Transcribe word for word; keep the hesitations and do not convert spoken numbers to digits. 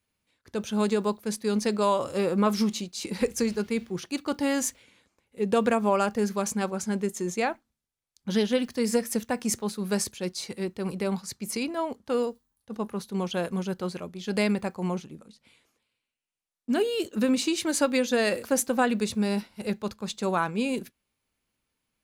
Kto przechodzi obok kwestującego, ma wrzucić coś do tej puszki, tylko to jest dobra wola, to jest własna, własna decyzja, że jeżeli ktoś zechce w taki sposób wesprzeć tę ideę hospicyjną, to, to po prostu może, może to zrobić, że dajemy taką możliwość. No i wymyśliliśmy sobie, że kwestowalibyśmy pod kościołami.